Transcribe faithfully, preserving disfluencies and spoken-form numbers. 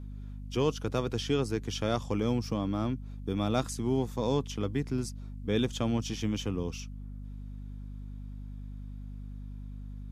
ג'ורג' כתב את השיר הזה כשהיה חולה ומשועמם במהלך סיבוב הופעות של הביטלס ב-אלף תשע מאות שישים ושלוש.